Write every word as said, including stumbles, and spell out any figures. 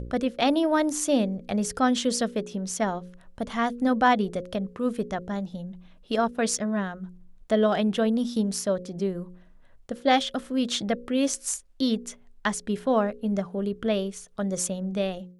But if any one sin, and is conscious of it himself, but hath nobody that can prove it upon him, he offers a ram, the law enjoining him so to do, the flesh of which the priests eat, as before, in the holy place, on the same day.